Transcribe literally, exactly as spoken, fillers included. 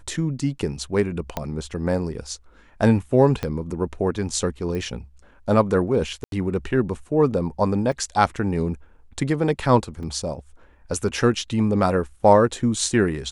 two deacons waited upon Mister Manlius, and informed him of the report in circulation, and of their wish that he would appear before them on the next afternoon to give an account of himself, as the church deemed the matter far too serious